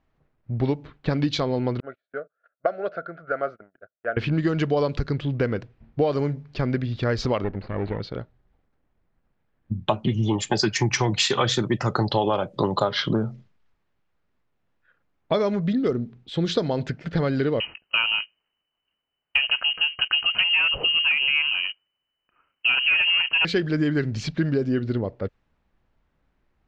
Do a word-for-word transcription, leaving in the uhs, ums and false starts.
bulup kendi iç anlamlandırmak istiyor. Ben buna takıntı demezdim bile. Yani filmi görünce bu adam takıntılı demedim. Bu adamın kendi bir hikayesi var dedim sana mesela. Bak ilginç mesela çünkü çoğu kişi aşırı bir takıntı olarak bunu karşılıyor. Abi ama bilmiyorum. Sonuçta mantıklı temelleri var. Şey bile diyebilirim. Disiplin bile diyebilirim hatta.